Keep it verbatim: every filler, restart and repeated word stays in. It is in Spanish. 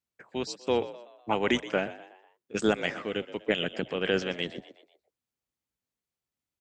Justo ahorita es la mejor época en la que podrías venir.